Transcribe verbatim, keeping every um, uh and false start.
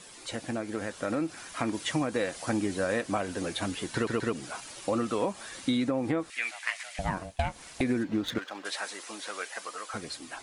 재편하기로 했다는 한국 청와대 관계자의 말 등을 잠시 들어, 들어봅니다. 오늘도 이동혁 이들 뉴스를 좀 더 자세히 분석을 해보도록 하겠습니다.